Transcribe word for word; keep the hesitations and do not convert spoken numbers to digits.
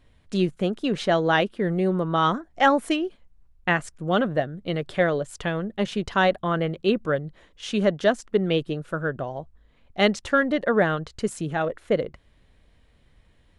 "Do you think you shall like your new mamma, Elsie?" asked one of them in a careless tone as she tied on an apron she had just been making for her doll, and turned it around to see how it fitted.